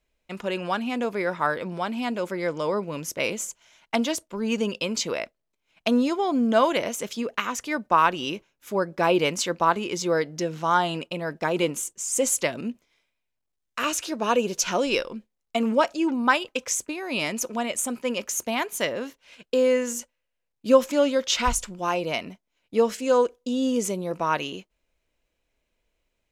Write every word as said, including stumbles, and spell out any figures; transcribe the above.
and putting one hand over your heart and one hand over your lower womb space and just breathing into it. And you will notice if you ask your body for guidance, your body is your divine inner guidance system, ask your body to tell you. And what you might experience when it's something expansive is you'll feel your chest widen. You'll feel ease in your body.